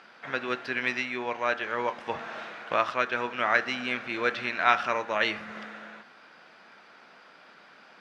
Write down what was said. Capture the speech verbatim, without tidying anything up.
أحمد والترمذي والراجع وقفه، وأخرجه ابن عدي في وجه آخر ضعيف.